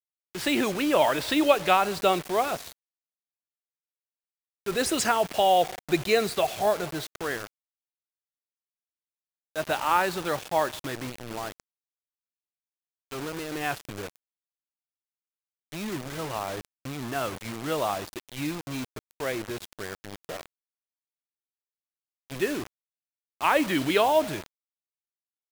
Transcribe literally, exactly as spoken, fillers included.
to see who we are, to see what God has done for us. So this is how Paul begins the heart of his prayer, that the eyes of their hearts may be enlightened. So let me, let me ask you this. Do you realize, you know, do you realize that you need to pray this prayer for yourself? You do. I do. We all do.